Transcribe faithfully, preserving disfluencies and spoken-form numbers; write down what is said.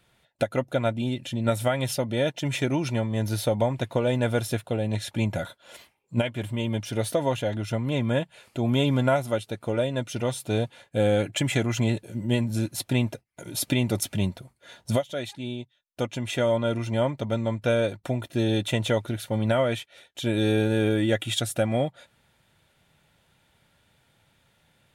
ta kropka nad i, czyli nazwanie sobie, czym się różnią między sobą te kolejne wersje w kolejnych sprintach. Najpierw miejmy przyrostowość, a jak już ją miejmy, to umiejmy nazwać te kolejne przyrosty, e, czym się różni między sprint, sprint od sprintu. Zwłaszcza jeśli to, czym się one różnią, to będą te punkty cięcia, o których wspominałeś, czy e, jakiś czas temu.